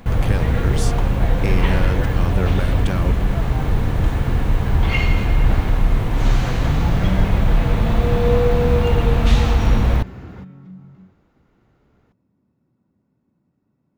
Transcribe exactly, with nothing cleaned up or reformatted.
calendars, and uh, they're mapped out.